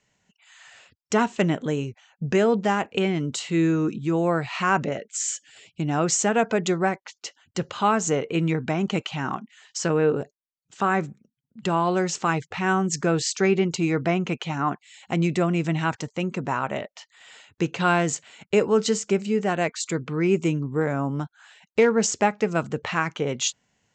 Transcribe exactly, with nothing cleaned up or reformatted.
Definitely build that into your habits. You know, set up a direct deposit in your bank account. So five dollars, five pounds goes straight into your bank account and you don't even have to think about it, because it will just give you that extra breathing room, irrespective of the package.